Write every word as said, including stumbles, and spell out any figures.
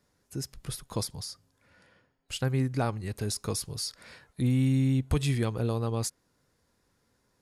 To jest po prostu kosmos. Przynajmniej dla mnie to jest kosmos. I podziwiam Elona Muska.